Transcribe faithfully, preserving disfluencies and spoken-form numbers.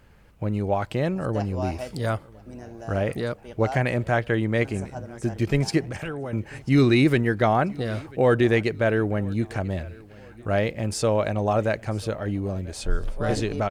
When you walk in or when you leave? Yeah. Right? Yep. What kind of impact are you making? Do, do things get better when you leave and you're gone? Yeah. Or do they get better when you come in? Right? And so, and a lot of that comes to, are you willing to serve? Right. Is it about